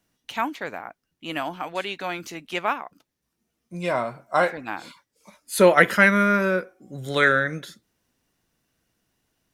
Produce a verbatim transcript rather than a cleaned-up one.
counter that? You know, how, what are you going to give up? Yeah, I. For that? So I kind of learned